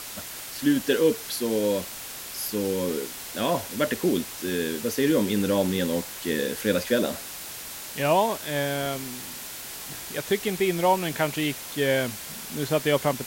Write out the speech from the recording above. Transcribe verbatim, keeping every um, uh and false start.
sluter upp så, så ja, det vart det coolt. Eh, vad säger du om inramningen och eh, fredagskvällen? Ja, eh, jag tycker inte inramningen kanske gick... Eh, nu satte jag framför